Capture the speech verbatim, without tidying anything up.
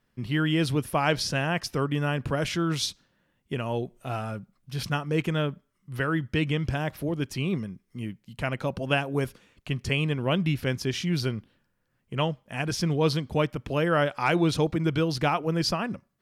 And here he is with five sacks, thirty-nine pressures, you know, uh, just not making a very big impact for the team. And you, you kind of couple that with contain and run defense issues. And, you know, Addison wasn't quite the player I, I was hoping the Bills got when they signed him.